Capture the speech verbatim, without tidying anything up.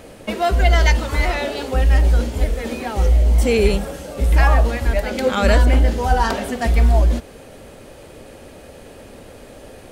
Y vos, pero la comida es bien buena este día. Sí. Y sabe buena. Ahora sí. Todas las recetas que hemos